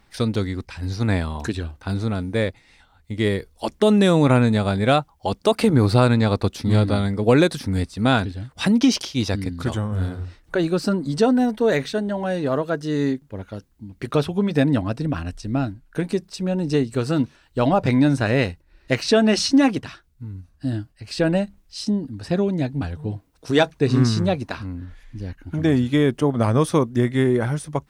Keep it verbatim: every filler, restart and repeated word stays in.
직선적이고 단순해요. 그죠. 단순한데 이게 어떤 내용을 하느냐가 아니라 어떻게 묘사하느냐가 더 중요하다는 음. 거 원래도 중요했지만 그죠. 환기시키기 시작했죠. 음, 그죠. 네. 그러니까 이것은 이전에도 액션 영화의 여러 가지 뭐랄까 빛과 소금이 되는 영화들이 많았지만 그렇게 치면 이제 이것은 영화 백년사에 액션의 신약이다. 음. 네, 액션의 신 뭐 새로운 약 말고 구약 대신 음. 신약이다. 음. 이제 약간 근데 이게 조금 나눠서 얘기할 수밖에